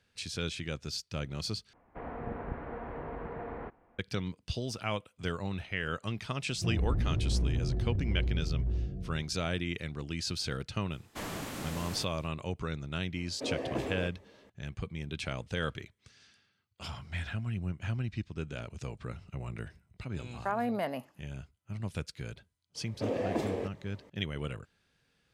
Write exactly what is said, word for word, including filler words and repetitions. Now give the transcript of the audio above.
She says she got this diagnosis. Victim pulls out their own hair unconsciously or consciously as a coping mechanism for anxiety and release of serotonin. My mom saw it on Oprah in the nineties, checked my head, and put me into child therapy. Oh, man, how many women, how many people did that with Oprah, I wonder? Probably a lot. Probably many. Yeah. I don't know if that's good. Seems like it might be not good. Anyway, whatever.